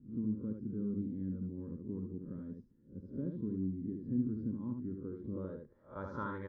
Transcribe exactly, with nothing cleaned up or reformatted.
showing flexibility and a more affordable price, especially when you get ten percent off your first month uh, signing